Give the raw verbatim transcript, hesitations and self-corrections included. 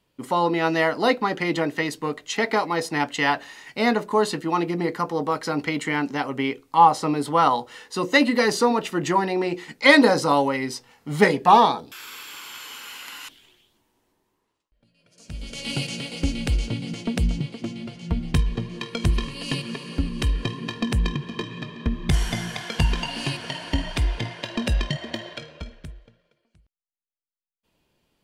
Follow me on there, like my page on Facebook, check out my Snapchat, and of course, if you want to give me a couple of bucks on Patreon, that would be awesome as well. So thank you guys so much for joining me, and as always, vape on!